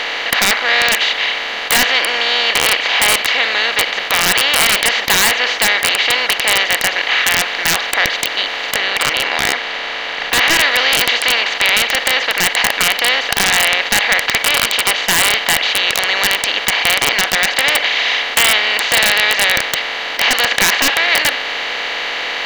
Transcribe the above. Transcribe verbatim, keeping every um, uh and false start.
The cockroach doesn't need its head to move its body, and it just dies of starvation because it doesn't have mouth parts to eat food anymore. I had a really interesting experience with this with my pet mantis. I fed her a cricket, and she decided that she only wanted to eat the head and not the rest of it. And so there was a headless grasshopper in the